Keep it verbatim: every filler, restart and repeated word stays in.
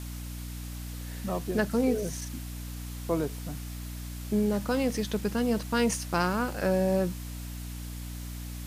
No, więc na koniec... polecam. Na koniec jeszcze pytanie od Państwa.